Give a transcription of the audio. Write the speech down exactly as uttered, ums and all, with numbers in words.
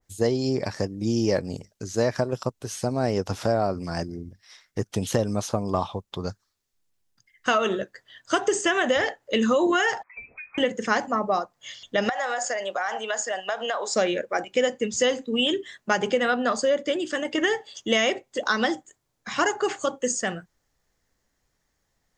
ازاي اخليه يعني ازاي اخلي خط السماء يتفاعل مع ال- التمثال مثلا اللي هحطه ده. هقول لك، خط السما ده اللي هو الارتفاعات مع بعض. لما انا مثلا يبقى عندي مثلا مبنى قصير، بعد كده التمثال طويل، بعد كده مبنى قصير تاني، فانا كده لعبت، عملت حركة في خط السما.